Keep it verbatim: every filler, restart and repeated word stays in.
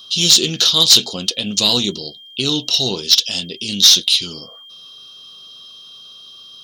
He is inconsequent and voluble, ill-poised and insecure.